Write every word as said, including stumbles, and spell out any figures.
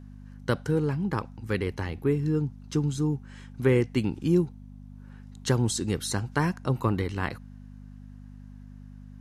Tập thơ lắng đọng về đề tài quê hương, trung du, về tình yêu. Trong sự nghiệp sáng tác, ông còn để lại